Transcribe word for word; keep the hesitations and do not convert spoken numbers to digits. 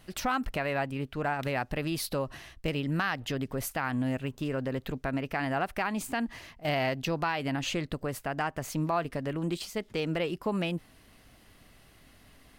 Trump, che aveva addirittura aveva previsto per il maggio di quest'anno il ritiro delle truppe americane dall'Afghanistan, eh, Joe Biden ha scelto questa data simbolica dell'undici settembre. I commenti